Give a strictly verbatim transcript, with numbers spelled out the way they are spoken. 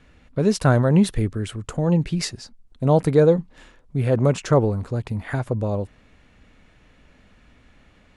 By this time, our newspapers were torn in pieces, and altogether, we had much trouble in collecting half a bottle.